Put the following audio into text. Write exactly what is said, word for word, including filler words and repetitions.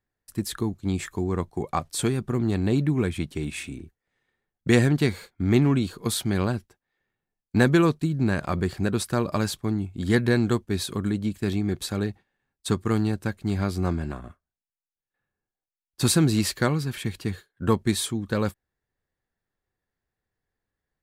knížkou roku a co je pro mě nejdůležitější, během těch minulých osmi let nebylo týdne, abych nedostal alespoň jeden dopis od lidí, kteří mi psali, co pro ně ta kniha znamená. Co jsem získal ze všech těch dopisů, telefonů,